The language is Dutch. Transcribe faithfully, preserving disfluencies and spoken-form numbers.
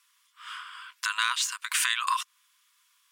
Daarnaast heb ik vele acht...